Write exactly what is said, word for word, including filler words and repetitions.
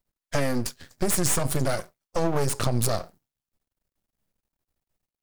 And this is something that always comes up.